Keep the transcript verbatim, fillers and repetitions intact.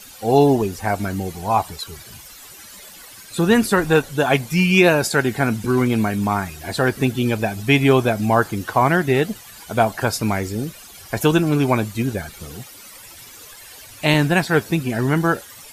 always have my mobile office with me. So then start the, the idea started kind of brewing in my mind. I started thinking of that video that Mark and Connor did about customizing. I still didn't really want to do that though. And then I started thinking, I remember